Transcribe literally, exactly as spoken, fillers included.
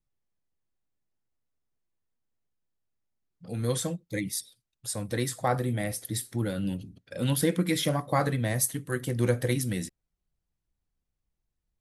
O meu são três. São três quadrimestres por ano. Eu não sei por que se chama quadrimestre, porque dura três meses.